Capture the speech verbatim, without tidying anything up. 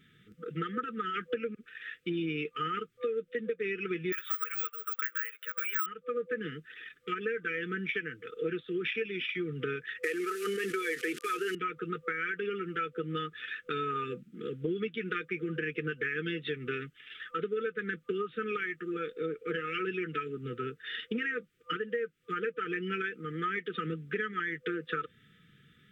നമ്മുടെ നാട്ടിലും ഈ ആർത്തവത്തിന്റെ പേരിൽ വലിയൊരു സമരവും അതും ഇതൊക്കെ ഉണ്ടായിരിക്കും. അപ്പൊ ഈ ആർത്തവത്തിന് പല ഡയമെൻഷൻ ഉണ്ട്. ഒരു സോഷ്യൽ ഇഷ്യൂ ഉണ്ട്, എൻവയോൺമെന്റുമായിട്ട്. ഇപ്പൊ അത് ഉണ്ടാക്കുന്ന പാഡുകൾ ഉണ്ടാക്കുന്ന ഭൂമിക്ക് ഉണ്ടാക്കിക്കൊണ്ടിരിക്കുന്ന ഡാമേജ് ഉണ്ട്. അതുപോലെ തന്നെ പേഴ്സണൽ ആയിട്ടുള്ള ഒരാളിൽ ഉണ്ടാകുന്നത്. ഇങ്ങനെ അതിന്റെ പല തലങ്ങളെ നന്നായിട്ട് സമഗ്രമായിട്ട് ചർച്ച